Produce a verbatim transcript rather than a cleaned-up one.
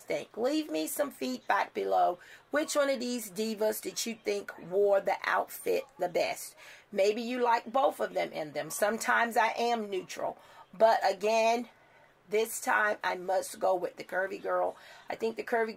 think? Leave me some feedback below. Which one of these divas did you think wore the outfit the best? Maybe you like both of them in them. Sometimes I am neutral. But again, this time I must go with the curvy girl. I think the curvy